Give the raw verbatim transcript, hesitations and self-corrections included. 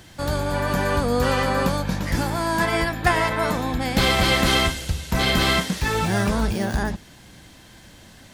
Oh, caught in a bad romance. I want your